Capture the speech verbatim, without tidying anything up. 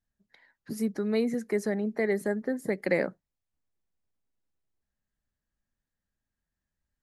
Pues si tú me dices que son interesantes, te creo.